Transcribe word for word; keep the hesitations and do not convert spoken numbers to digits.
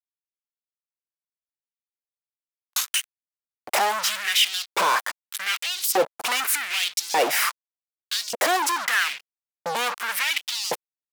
Kainji National Park na home for plenty wildlife. And the Kainji Dam dey provide